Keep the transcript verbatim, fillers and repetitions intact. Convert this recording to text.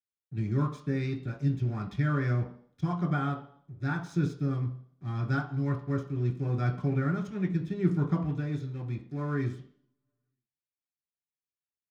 New York State uh, into Ontario. Talk about that system, uh, that northwesterly flow, that cold air. And that's going to continue for a couple of days, and there'll be flurries